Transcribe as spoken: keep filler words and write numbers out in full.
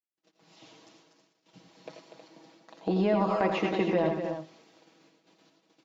ева хочу тебя